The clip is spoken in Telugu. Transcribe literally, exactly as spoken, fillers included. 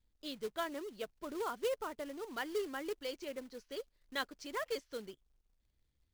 ఈ దుకాణం ఎప్పుడూ అవే పాటలను మళ్ళీ మళ్ళీ ప్లే చేయడం చూస్తే నాకు చిరాకేస్తుంది.